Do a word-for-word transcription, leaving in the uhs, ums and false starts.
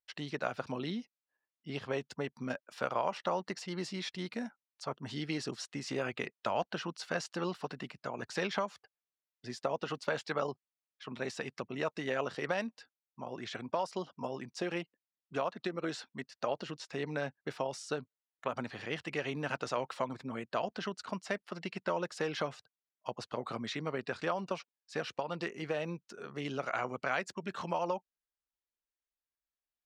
Steigt einfach mal ein. Ich will mit einem Veranstaltungshinweis einsteigen. Zwar mit einem Hinweis auf das diesjährige Datenschutzfestival von der digitalen Gesellschaft. Das ist das Datenschutzfestival, ist unterdessen etablierte jährliche Event. Mal ist er in Basel, mal in Zürich. Ja, da tun wir uns mit Datenschutzthemen befassen. Ich glaube, wenn ich mich richtig erinnere, hat das angefangen mit dem neuen Datenschutzkonzept von der digitalen Gesellschaft. Aber das Programm ist immer wieder ein bisschen anders. Sehr spannendes Event, weil er auch ein breites Publikum anlockt.